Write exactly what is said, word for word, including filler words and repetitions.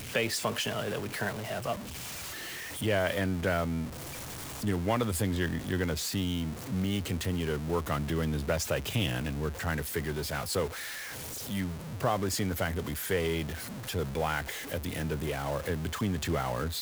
base functionality that we currently have up. Yeah, and um, you know, one of the things you're, you're going to see me continue to work on doing as best I can, and we're trying to figure this out. So you've probably seen the fact that we fade to black at the end of the hour, between the two hours.